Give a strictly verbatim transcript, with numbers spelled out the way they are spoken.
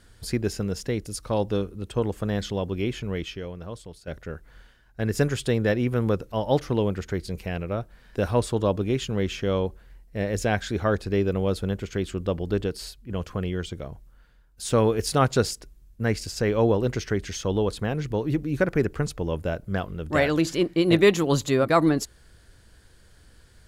See this in the States. It's called the, the total financial obligation ratio in the household sector. And it's interesting that even with ultra low interest rates in Canada, the household obligation ratio uh, is actually higher today than it was when interest rates were double digits, you know, twenty years ago. So it's not just nice to say, oh, well, interest rates are so low, it's manageable. You, you got to pay the principal of that mountain of debt. Right, at least in, individuals and, do. Governments